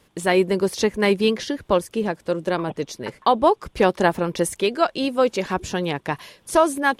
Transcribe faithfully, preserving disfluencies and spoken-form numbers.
za jednego z trzech największych polskich aktorów dramatycznych. Obok Piotra Franceskiego i Wojciecha Przoniaka. Co znaczy